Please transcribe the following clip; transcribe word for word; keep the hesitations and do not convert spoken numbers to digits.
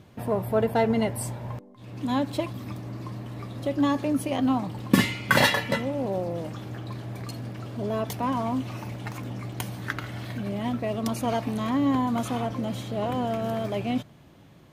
for forty-five minutes. Now check. Check natin si ano. Oh. Wala pa oh. Ayan, pero masarap na. Masarap na siya. Lagyan